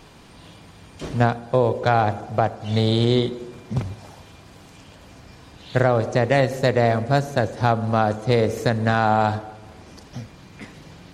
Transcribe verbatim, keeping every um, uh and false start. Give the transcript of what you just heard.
ณโอกาสบัดนี้เราจะได้แสดงพระสัทธรรมเทศนา